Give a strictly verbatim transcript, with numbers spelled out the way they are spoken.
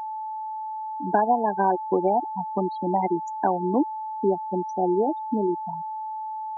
Va delegar el poder a funcionaris eunucs i a consellers militars.